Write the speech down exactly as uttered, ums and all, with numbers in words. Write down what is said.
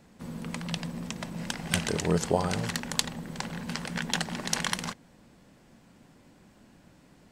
that they're worthwhile.